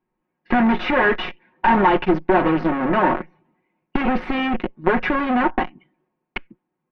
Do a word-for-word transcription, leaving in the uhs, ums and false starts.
From the church, unlike his brothers in the North, he received virtually nothing.